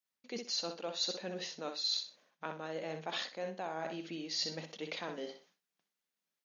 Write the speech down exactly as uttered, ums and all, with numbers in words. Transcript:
guto dros y penwythnos, a mae e'n fachgen da i fi sy'n medru canu.